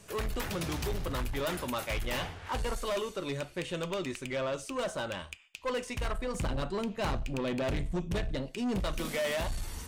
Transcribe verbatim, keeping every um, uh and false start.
untuk mendukung penampilan pemakainya agar selalu terlihat fashionable di segala suasana. Koleksi Carfil sangat lengkap, mulai dari footbag yang ingin tampil gaya,